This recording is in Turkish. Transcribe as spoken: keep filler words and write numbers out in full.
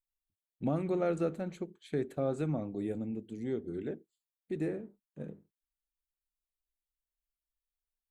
Mangolar zaten çok şey, taze mango yanında duruyor böyle. Bir de e,